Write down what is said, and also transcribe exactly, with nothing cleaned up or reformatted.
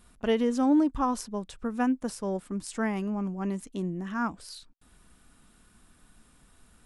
but it is only possible to prevent the soul from straying when one is in the house.